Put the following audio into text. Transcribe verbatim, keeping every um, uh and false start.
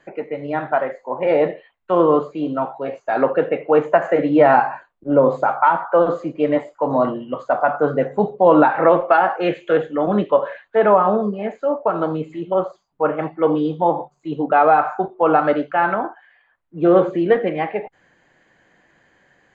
que tenían para escoger, todo sí no cuesta. Lo que te cuesta sería los zapatos, si tienes como los zapatos de fútbol, la ropa, esto es lo único. Pero aún eso, cuando mis hijos, por ejemplo, mi hijo si jugaba fútbol americano, yo sí le tenía que